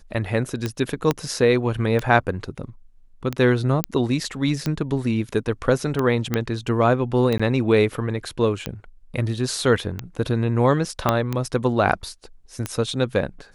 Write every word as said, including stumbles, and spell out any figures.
and hence it is difficult to say what may have happened to them. But there is not the least reason to believe that their present arrangement is derivable in any way from an explosion, and it is certain that an enormous time must have elapsed since such an event